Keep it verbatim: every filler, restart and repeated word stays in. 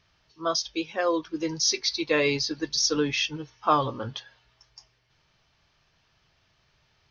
must be held within sixty days of the dissolution of Parliament.